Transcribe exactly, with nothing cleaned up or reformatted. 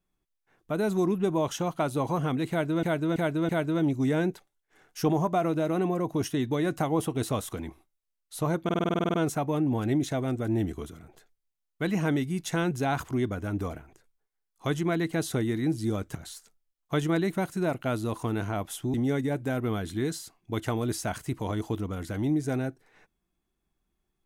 بعد از ورود به باغچه قزاق‌ها حمله کرده و کرده و کرده و کرده و میگویند شماها برادران ما را کشته اید، باید تقاص و قصاص کنیم. صاحب منصبان مانع میشوند و نمیگذارند. ولی همگی چند زخم روی بدن دارند. حاجی ملک از سایرین زیادتر است. حاجی ملک وقتی در قزاقخانه حبس بود میآید در به مجلس، با کمال سختی پاهای خود را بر زمین میزند